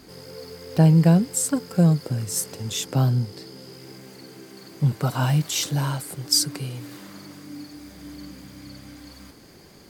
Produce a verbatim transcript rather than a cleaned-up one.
Dein ganzer Körper ist entspannt und bereit, schlafen zu gehen.